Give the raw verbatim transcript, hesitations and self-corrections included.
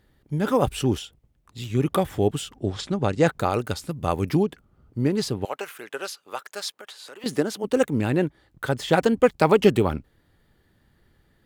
مےٚ گوٚو افسوس ز یوریکا فوربس اوس نہٕ واریاہ کال گژھنہٕ باوجود میٲنس واٹر فلٹرس وقتس پیٹھ سروس دنس متعلق میانین خدشاتن پیٹھ توجہ دوان۔